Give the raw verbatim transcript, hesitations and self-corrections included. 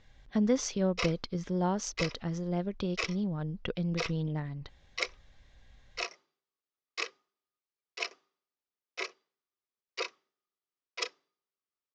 And this here bit is the last bit as it'll ever take anyone to In Between Land.